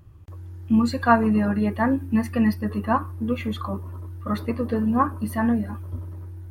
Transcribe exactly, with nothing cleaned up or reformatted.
Musika-bideo horietan nesken estetika luxuzko prostitutena izan ohi da.